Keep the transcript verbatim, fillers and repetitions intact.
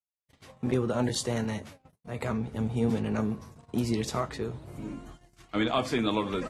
and be able to understand that, like, I'm I'm human and I'm easy to talk to. I mean, I've seen a lot of the